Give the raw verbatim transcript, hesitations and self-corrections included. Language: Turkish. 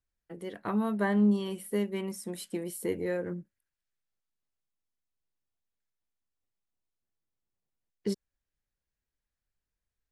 Ama ben niyeyse Venüsmüş gibi hissediyorum.